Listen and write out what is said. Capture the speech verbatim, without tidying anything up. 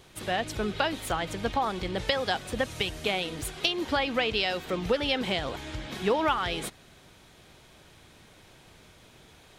Experts from both sides of the pond in the build-up to the big games. In-play radio from William Hill. Your eyes.